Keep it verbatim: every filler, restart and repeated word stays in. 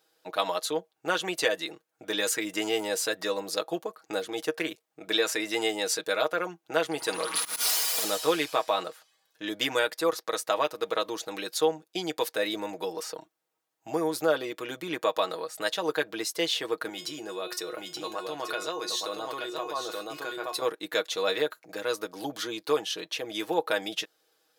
Комацу нажмите один. Для соединения с отделом закупок нажмите три. Для соединения с оператором нажмите ноль. Анатолий Папанов. Любимый актер с простовато-добродушным лицом и неповторимым голосом. Мы узнали и полюбили Папанова сначала как блестящего комедийного актера, но потом оказалось, что Анатолий Папанов и как актер, и как человек гораздо глубже и тоньше, чем его комичество.